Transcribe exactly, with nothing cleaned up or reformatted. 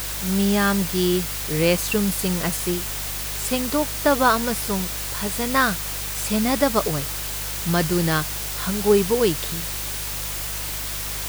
ꯃꯤꯌꯥꯝꯒꯤ ꯔꯦꯁꯠꯔꯨꯝꯁꯤꯡ ꯑꯁꯤ ꯁꯦꯡꯗꯣꯛꯇꯕ ꯑꯃꯁꯨꯡ ꯐꯖꯅ ꯁꯦꯟꯅꯗꯕ ꯑꯣꯏ, ꯃꯗꯨꯅ ꯍꯪꯒꯣꯏꯕ ꯑꯣꯏꯈꯤ꯫